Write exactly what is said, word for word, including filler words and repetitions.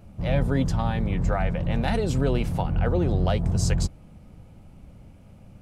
every time you drive it. And that is really fun. I really like the six